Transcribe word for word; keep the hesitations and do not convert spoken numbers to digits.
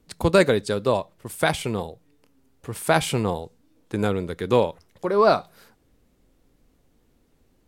答えから言っちゃうと professional professional ってなるんだけど、これは